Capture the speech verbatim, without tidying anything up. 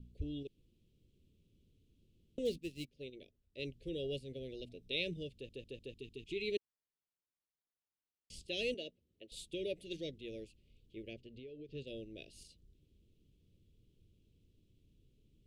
Cool. He was busy cleaning up, and Kuno wasn't going to lift a damn hoof to, to, to, to, to, to she'd even stallioned up and stood up to the drug dealers. He would have to deal with his own mess.